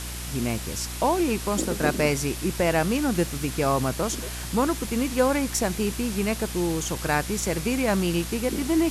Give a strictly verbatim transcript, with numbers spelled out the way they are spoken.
γυναίκες. Όλοι λοιπόν στο τραπέζι υπεραμείνονται του δικαιώματος, μόνο που την ίδια ώρα η Ξανθίπη, η γυναίκα του Σωκράτη, σερβίρει αμίλητη γιατί δεν έχει